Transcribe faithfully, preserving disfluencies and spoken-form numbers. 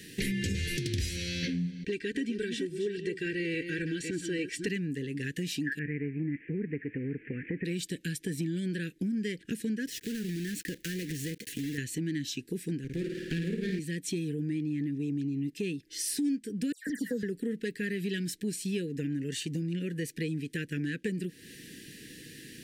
Plecată din Brașovul, de care a rămas însă extrem de legată și în care revine ori de câte ori poate, trăiește astăzi în Londra, unde a fondat școala românească Alex Zec, fiind de asemenea și cofondator al organizației Romanian Women in U K. Sunt doar câteva lucruri pe care vi le-am spus eu, doamnelor și domnilor, despre invitata mea, pentru